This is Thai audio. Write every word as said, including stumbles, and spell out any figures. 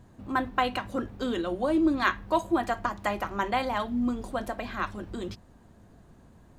มันไปกับคนอื่นแล้วเว้ยมึงอ่ะก็ควรจะตัดใจจากมันได้แล้วมึงควรจะไปหาคนอื่น